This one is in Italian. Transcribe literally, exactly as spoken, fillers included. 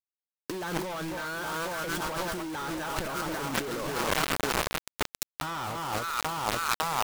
La gonna quantillata però fa un velo. Ah, ah, ah, ah.